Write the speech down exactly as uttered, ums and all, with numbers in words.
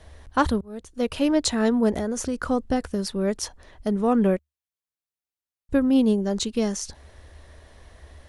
Afterward, there came a time when Annesley called back those words and wondered. Deeper meaning than she guessed.